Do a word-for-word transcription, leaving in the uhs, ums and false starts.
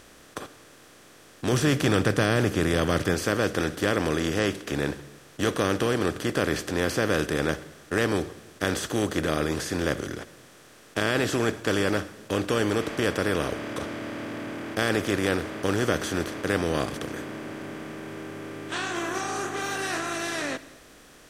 Musiikin on tätä äänikirjaa varten säveltänyt Jarmo-Li Heikkinen, joka on toiminut kitaristina ja säveltäjänä Remu and Skooky Darlingsin levyllä. Äänisuunnittelijana on toiminut Pietari Laukka. Äänikirjan on hyväksynyt Remu Aaltonen.